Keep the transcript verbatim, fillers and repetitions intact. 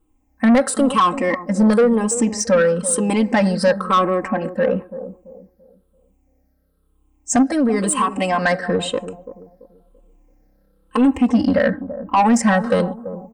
Our next encounter is another no-sleep story submitted by user Crowder twenty-three. Something weird is happening on my cruise ship. I'm a picky eater, always have been,